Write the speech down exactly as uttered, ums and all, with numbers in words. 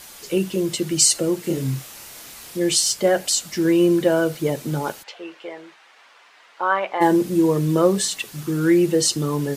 aching to be spoken, your steps dreamed of yet not taken. I am your most grievous moment.